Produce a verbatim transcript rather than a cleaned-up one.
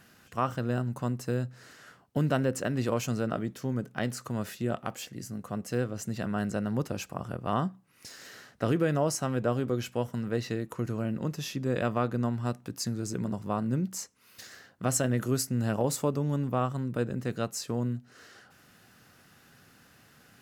Sprache lernen konnte und dann letztendlich auch schon sein Abitur mit eins Komma vier abschließen konnte, was nicht einmal in seiner Muttersprache war. Darüber hinaus haben wir darüber gesprochen, welche kulturellen Unterschiede er wahrgenommen hat bzw. immer noch wahrnimmt, was seine größten Herausforderungen waren bei der Integration